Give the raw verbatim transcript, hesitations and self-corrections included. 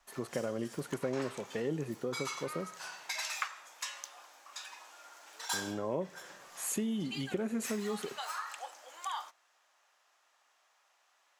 los caramelitos que están en los hoteles y todas esas cosas. No, sí, y gracias a Dios.